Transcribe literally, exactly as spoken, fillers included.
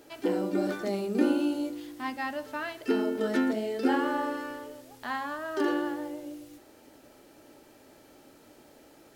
out what they need. I gotta find out what they like.